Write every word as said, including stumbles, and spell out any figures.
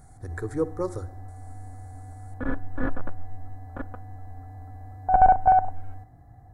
Think of your brother.